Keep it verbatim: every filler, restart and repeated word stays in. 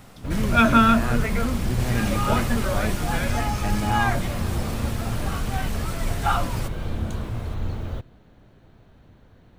We uh huh. Had, we had an event, right? And now.